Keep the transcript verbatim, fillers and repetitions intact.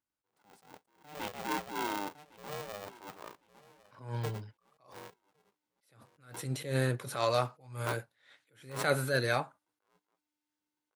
嗯，好，行，那今天不早了，我们有时间下次再聊。